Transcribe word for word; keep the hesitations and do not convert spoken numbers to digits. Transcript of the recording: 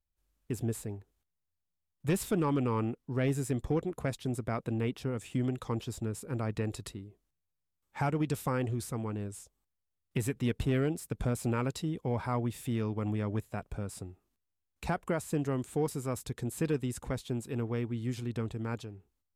is missing. This phenomenon raises important questions about the nature of human consciousness and identity. How do we define who someone is? Is it the appearance, the personality, or how we feel when we are with that person? Capgras syndrome forces us to consider these questions in a way we usually don't imagine.